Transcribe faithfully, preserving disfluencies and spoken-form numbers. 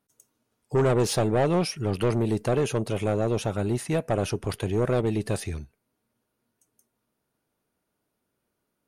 Una vez salvados, los dos militares son trasladados a Galicia para su posterior rehabilitación.